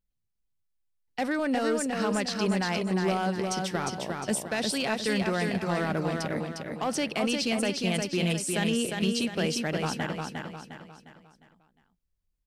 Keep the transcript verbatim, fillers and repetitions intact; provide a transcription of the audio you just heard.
Everyone knows, Everyone knows how much Dean and I love, love to travel, to travel especially, especially after enduring a Colorado, Colorado winter. winter. I'll take any I'll take chance, any I, can chance I can to be in a sunny, beachy place right about now.